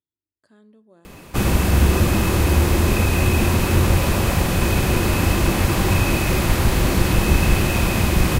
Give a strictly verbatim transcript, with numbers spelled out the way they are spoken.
kandi obwa